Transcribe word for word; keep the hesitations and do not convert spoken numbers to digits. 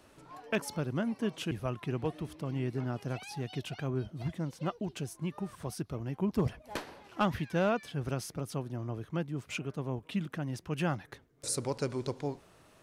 Eksperymenty czy walki robotów to nie jedyne atrakcje, jakie czekały w weekend na uczestników Fosy Pełnej Kultury. Amfiteatr wraz z pracownią Nowych Mediów przygotował kilka niespodzianek. W sobotę był to